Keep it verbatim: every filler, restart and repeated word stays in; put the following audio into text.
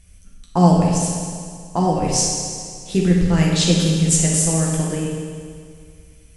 "Always, always," he replied, shaking his head sorrowfully.